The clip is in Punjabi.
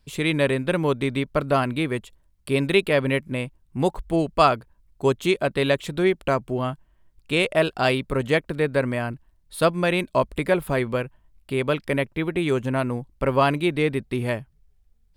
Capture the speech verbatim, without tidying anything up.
ਸ਼੍ਰੀ ਨਰੇਂਦਰ ਮੋਦੀ ਦੀ ਪ੍ਰਧਾਨਗੀ ਵਿੱਚ ਕੇਂਦਰੀ ਕੈਬਨਿਟ ਨੇ ਮੁੱਖ ਭੂ ਭਾਗ, ਕੋਚੀ ਅਤੇ ਲਕਸ਼ਦ੍ਵੀਪ ਟਾਪੂਆਂ ਕੇ ਐੱਲ ਆਈ ਪ੍ਰੋਜੈਕਟ ਦੇ ਦਰਮਿਆਨ submarine optical fibre cable connectivity ਯੋਜਨਾ ਨੂੰ ਪ੍ਰਵਾਨਗੀ ਦੇ ਦਿੱਤੀ ਹੈ।